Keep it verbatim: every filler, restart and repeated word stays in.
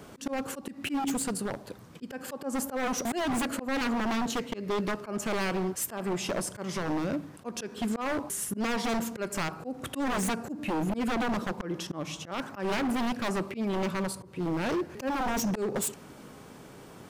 dotyczyła kwoty pięćset złotych. I ta kwota została już wyegzekwowana w momencie, kiedy do kancelarii stawił się oskarżony. Oczekiwał z nożem w plecaku, który zakupił w niewiadomych okolicznościach, a jak wynika z opinii mechanoskopijnej, ten nóż był